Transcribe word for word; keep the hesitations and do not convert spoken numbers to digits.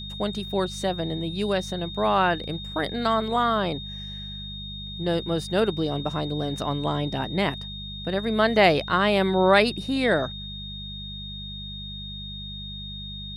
twenty-four seven in the U S and abroad, in print and online, no, most notably on behind the lens online dot net. But every Monday, I am right here